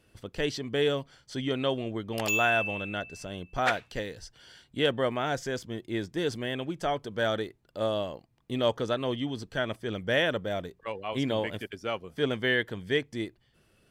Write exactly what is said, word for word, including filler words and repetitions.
notification bell so you'll know when we're going live on a Not the Same podcast. Yeah, bro, my assessment is this, man, and we talked about it, uh, you know, because I know you was kind of feeling bad about it. Bro, I was you know, convicted as ever. Feeling very convicted.